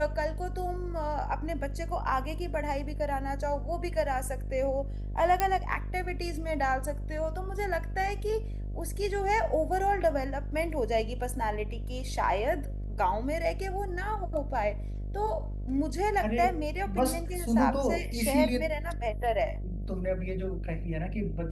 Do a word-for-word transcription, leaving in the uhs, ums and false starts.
कल को तुम अ, अपने बच्चे को आगे की पढ़ाई भी कराना चाहो वो भी करा सकते हो, अलग अलग एक्टिविटीज़ में डाल सकते हो। तो मुझे लगता है कि उसकी जो है ओवरऑल डेवलपमेंट हो जाएगी पर्सनालिटी की, शायद गांव में रह के वो ना हो पाए। तो मुझे अरे लगता है मेरे बस ओपिनियन के सुनो हिसाब तो, से शहर इसीलिए में रहना बेहतर है। तुमने अब ये जो कही है ना कि